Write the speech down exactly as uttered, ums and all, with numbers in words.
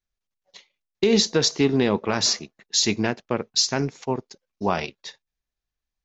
És d'estil neoclàssic, signat per Stanford White.